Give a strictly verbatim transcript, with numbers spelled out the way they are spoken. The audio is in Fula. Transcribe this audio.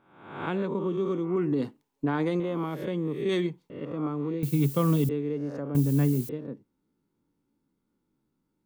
hande ko jogori wulde nange nge ma feñ no feewi e ma nguleyki tolno e degré ji capanɗe nayi e jeetati